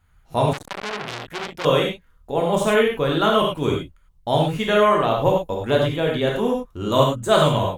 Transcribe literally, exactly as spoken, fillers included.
সংস্থাটোৰ নেতৃত্বই কৰ্মচাৰীৰ কল্যাণতকৈ অংশীদাৰৰ লাভক অগ্ৰাধিকাৰ দিয়াটো লজ্জাজনক।